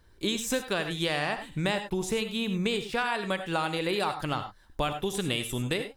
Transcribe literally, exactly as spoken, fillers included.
इस करियै में तुसें गी म्हेशा हैलमट लाने लेई आखनां, पर तुस नेईं सुनदे।